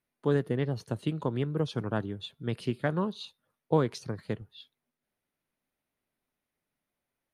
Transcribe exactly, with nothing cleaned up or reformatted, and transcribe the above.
Puede tener hasta cinco miembros honorarios, mexicanos o extranjeros.